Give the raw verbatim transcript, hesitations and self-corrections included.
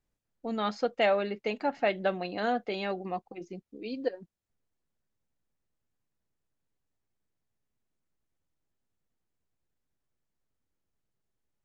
O nosso hotel, ele tem café da manhã? Tem alguma coisa incluída?